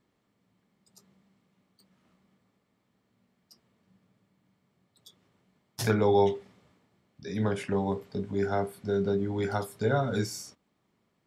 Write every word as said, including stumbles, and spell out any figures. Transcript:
the logo, the image logo that we have, the, that you will have there is